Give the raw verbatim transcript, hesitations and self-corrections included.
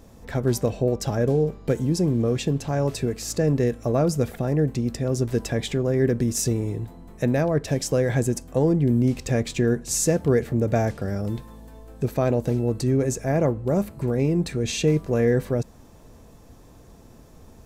covers the whole title, but using motion tile to extend it allows the finer details of the texture layer to be seen. And now our text layer has its own unique texture separate from the background. The final thing we'll do is add a rough grain to a shape layer for us